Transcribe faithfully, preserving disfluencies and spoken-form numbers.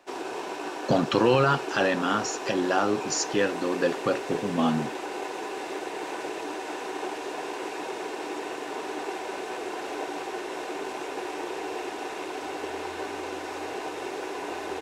Controla además el lado izquierdo del cuerpo humano.